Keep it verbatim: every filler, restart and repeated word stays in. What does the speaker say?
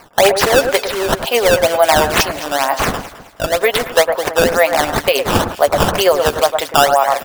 I observed that he was paler than when I was seeing him last, and the ridge of look was wavering on his face, like a steel reflected by water.